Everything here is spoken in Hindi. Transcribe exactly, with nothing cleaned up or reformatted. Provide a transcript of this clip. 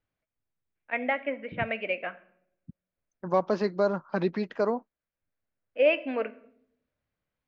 अंडा किस दिशा में गिरेगा? वापस एक बार रिपीट करो। एक मुर्ग